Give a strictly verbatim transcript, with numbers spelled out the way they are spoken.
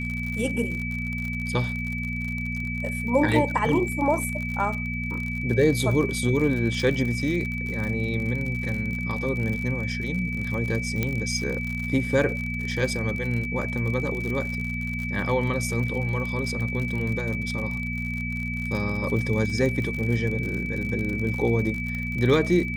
يجري. صح. ممكن يعني التعليم في مصر اه بداية ظهور ظهور الشات جي بي تي يعني من كان أعتقد من اتنين وعشرين من حوالي ثلاث سنين، بس في فرق شاسع ما بين وقت ما بدأ ودلوقتي. يعني أول ما أنا استخدمته أول مرة خالص أنا كنت منبهر بصراحة، فقلت هو إزاي في تكنولوجيا بال... بال... بال... بالقوة دي. دلوقتي